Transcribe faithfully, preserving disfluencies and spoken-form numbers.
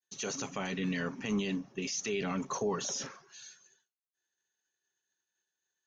Justified in their opinion, they stayed on course.